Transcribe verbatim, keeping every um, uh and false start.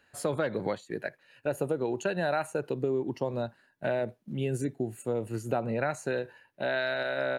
rasowego właściwie tak, rasowego uczenia. Rasy to były uczone języków z danej rasy